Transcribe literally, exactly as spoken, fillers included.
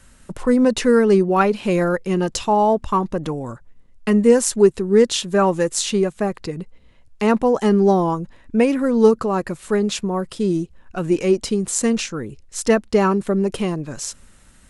prematurely white hair in a tall pompadour, and this with the rich velvets she affected, ample and long, made her look like a French marquise of the eighteenth century, stepped down from the canvas.